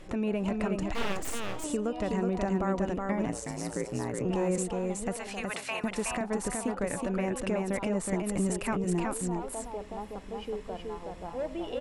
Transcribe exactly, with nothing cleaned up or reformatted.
the meeting had come to pass, he looked at Henry Dunbar with an earnest, scrutinizing gaze, as if he would fain have discovered the secret of the man's guilt or innocence in his countenance.